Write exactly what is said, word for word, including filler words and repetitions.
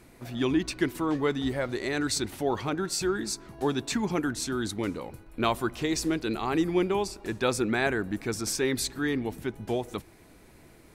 You'll need to confirm whether you have the Andersen four hundred series or the two hundred series window. Now for casement and awning windows, it doesn't matter because the same screen will fit both the